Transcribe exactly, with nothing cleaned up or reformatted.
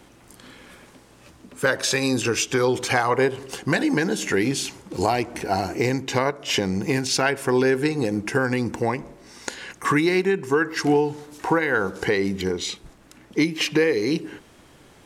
Vaccines are still touted. Many ministries, like uh, In Touch and Insight for Living and Turning Point, created virtual prayer pages. Each day,